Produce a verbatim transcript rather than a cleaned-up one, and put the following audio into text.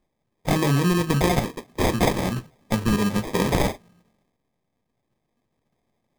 I'm a woman of the blood, said Diane, exuding her spirit.